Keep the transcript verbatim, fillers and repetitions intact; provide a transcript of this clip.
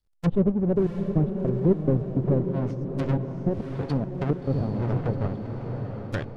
Which I think is another reason why I did this, because um, right.